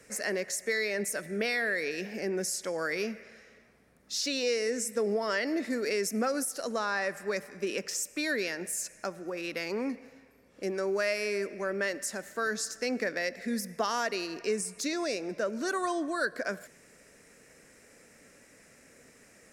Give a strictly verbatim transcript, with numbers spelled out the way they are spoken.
An experience of Mary in the story. She is the one who is most alive with the experience of waiting in the way we're meant to first think of it, whose body is doing the literal work of